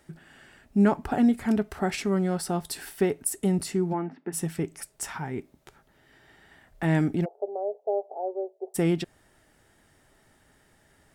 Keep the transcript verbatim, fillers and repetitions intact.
Not put any kind of pressure on yourself to fit into one specific type. Um, you know, for myself, I was the sage.